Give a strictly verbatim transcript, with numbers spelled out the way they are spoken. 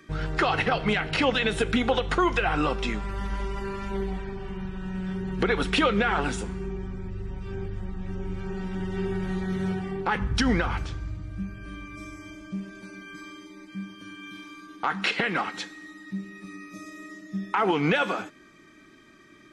God help me, I killed innocent people to prove that I loved you. But it was pure nihilism. I do not. I cannot. I will never